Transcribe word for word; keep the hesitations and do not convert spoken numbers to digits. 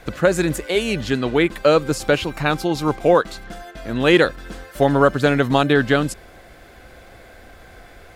the president's age in the wake of the special counsel's report. And later, former Representative Mondaire Jones